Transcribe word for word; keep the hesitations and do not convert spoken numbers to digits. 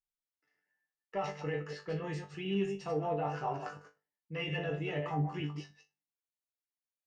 Gall frics gynnwys pridd, tywod a chalch, neu ddefnyddiau concrit.